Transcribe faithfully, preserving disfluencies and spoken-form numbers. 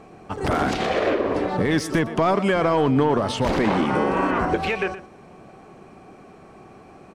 Este par le hará honor a su apellido. Defiende.